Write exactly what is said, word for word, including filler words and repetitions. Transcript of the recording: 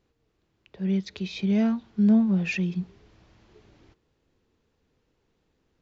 турецкий сериал новая жизнь